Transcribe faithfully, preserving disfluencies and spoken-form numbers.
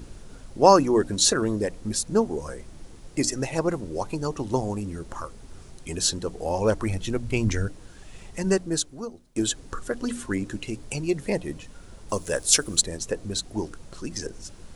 While you are considering that Miss Milroy is in the habit of walking out alone in your park, innocent of all apprehension of danger, and that Miss Gwilt is perfectly free to take any advantage of that circumstance that Miss Gwilt pleases,